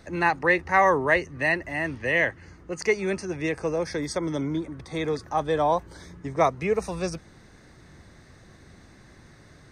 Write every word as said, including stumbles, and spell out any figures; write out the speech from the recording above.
and that brake power right then and there. Let's get you into the vehicle though, show you some of the meat and potatoes of it all. You've got beautiful visibility.